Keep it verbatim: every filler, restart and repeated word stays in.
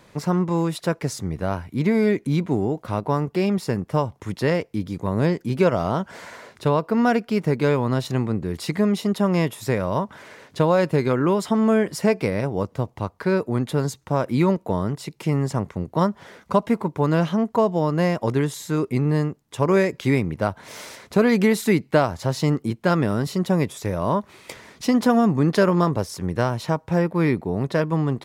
삼 부 시작했습니다. 일요일 이 부 가광게임센터 부제 이기광을 이겨라. 저와 끝말잇기 대결 원하시는 분들 지금 신청해 주세요. 저와의 대결로 선물 세 개, 워터파크, 온천 스파 이용권, 치킨 상품권, 커피 쿠폰을 한꺼번에 얻을 수 있는 절호의 기회입니다. 저를 이길 수 있다, 자신 있다면 신청해 주세요. 신청은 문자로만 받습니다. 샵 팔구일공, 짧은 문자